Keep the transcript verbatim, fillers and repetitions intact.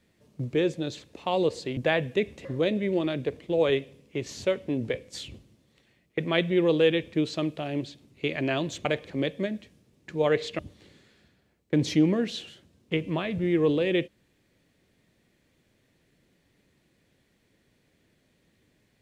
business policy that dictates when we want to deploy a certain bits. It might be related to sometimes an announced product commitment to our external consumers. It might be related